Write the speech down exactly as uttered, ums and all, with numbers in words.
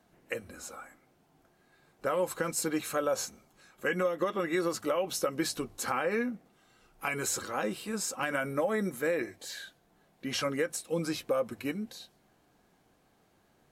Ende sein. Darauf kannst du dich verlassen. Wenn du an Gott und Jesus glaubst, dann bist du Teil eines Reiches, einer neuen Welt, die schon jetzt unsichtbar beginnt,